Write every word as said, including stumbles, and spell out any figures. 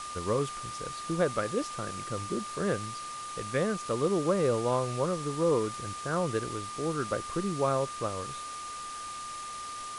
The Rose Princess, who had by this time become good friends, advanced a little way along one of the roads and found that it was bordered by pretty wild flowers.